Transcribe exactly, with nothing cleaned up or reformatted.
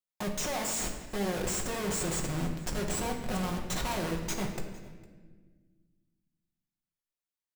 I trust the stereo system to accept an entire tip.